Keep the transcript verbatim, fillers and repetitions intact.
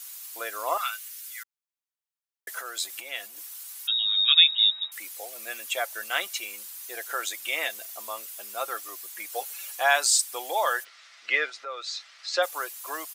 Later on, it occurs again among people, and then in chapter nineteen, it occurs again among another group of people, as the Lord gives those separate groups